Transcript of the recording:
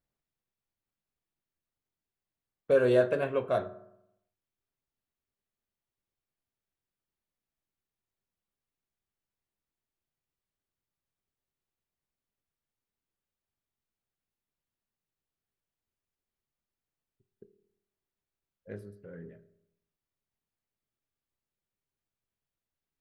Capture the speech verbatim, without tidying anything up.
Pero ya tenés local. Eso está bien.